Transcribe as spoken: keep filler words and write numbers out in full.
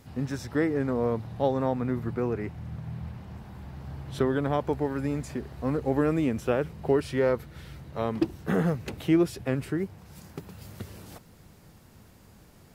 and just great in uh, all-in-all maneuverability. So we're gonna hop up over the interior, on the, over on the inside. Of course, you have um, keyless entry.